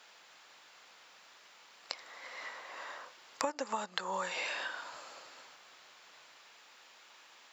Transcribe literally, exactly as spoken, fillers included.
под водой